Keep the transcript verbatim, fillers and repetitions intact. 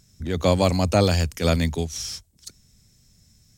joka on varmaan tällä hetkellä niin kuin